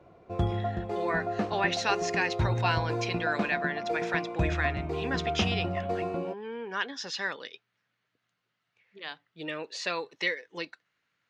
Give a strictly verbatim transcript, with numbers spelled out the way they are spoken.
Or, oh, I saw this guy's profile on Tinder or whatever, and it's my friend's boyfriend, and he must be cheating. And I'm like, mm, not necessarily. Yeah. You know, so there, like,